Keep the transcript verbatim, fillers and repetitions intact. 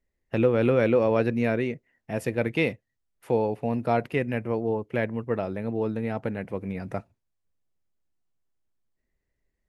Hello hello hello, आवाज़ नहीं आ रही है, ऐसे करके फो, फोन काट के नेटवर्क वो फ्लाइट मोड पर डाल देंगे, बोल देंगे यहाँ पे नेटवर्क नहीं आता।